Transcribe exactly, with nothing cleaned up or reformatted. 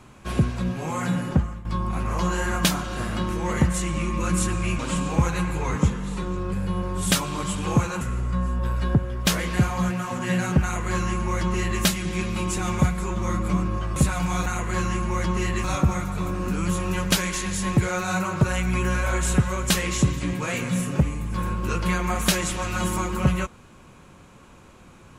Rotation, you waiting for me. Look at my face when I fuck on your